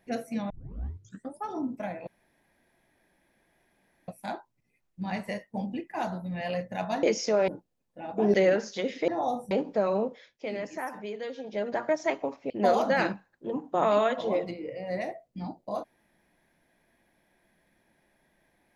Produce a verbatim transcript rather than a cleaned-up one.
assim, ó, tô falando para ela, sabe? Mas é complicado, viu? Ela é Esse trabalhosa, um trabalhosa, Deus difícil. Então, que nessa isso. vida hoje em dia não dá para sair confiando. Não Pode, dá. Não não pode. pode, é, não pode.